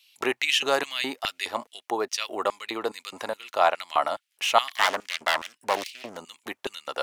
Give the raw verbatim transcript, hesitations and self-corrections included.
ബ്രിട്ടീഷുകാരുമായി അദ്ദേഹം ഒപ്പുവെച്ച ഉടമ്പടിയുടെ നിബന്ധനകൾ കാരണമാണ് ഷാ ആലം രണ്ടാമൻ ഡൽഹിയിൽ നിന്നും വിട്ടുനിന്നത്.